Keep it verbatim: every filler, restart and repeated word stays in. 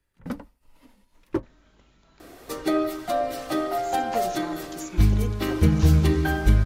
Содержанки смотреть.